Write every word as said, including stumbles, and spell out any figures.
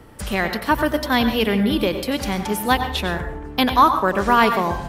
care to cover the time Hayter needed to attend his lecture. An awkward arrival.